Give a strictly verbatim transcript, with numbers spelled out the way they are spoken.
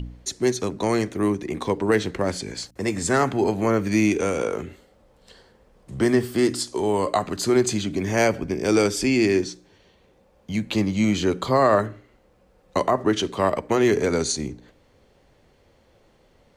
expense of going through the incorporation process. An example of one of the uh, benefits or opportunities you can have with an L L C is you can use your car or operate your car up under your L L C.